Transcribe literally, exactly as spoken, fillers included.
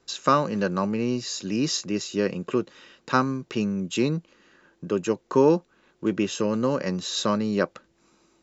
found in the nominees' list This Year include Thum Ping Tjin Djoko Wibisono and Sonny Yap